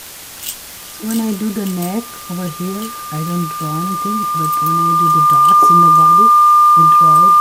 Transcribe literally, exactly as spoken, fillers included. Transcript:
When I do the neck over here, I don't draw anything, but when I do the dots in the body, I draw it.